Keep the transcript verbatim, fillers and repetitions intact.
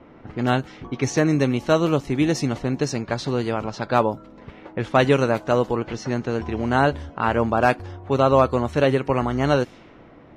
nacional y que sean indemnizados los civiles inocentes en caso de llevarlas a cabo. El fallo, redactado por el presidente del tribunal, Aharon Barak, fue dado a conocer ayer por la mañana de